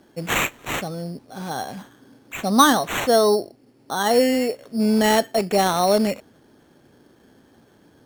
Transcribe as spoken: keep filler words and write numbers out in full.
some uh, some miles. So I met a gal in the